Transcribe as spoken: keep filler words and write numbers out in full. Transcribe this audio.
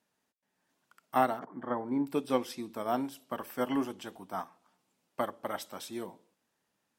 Ara reunim tots els ciutadans per fer-los executar, per prestació.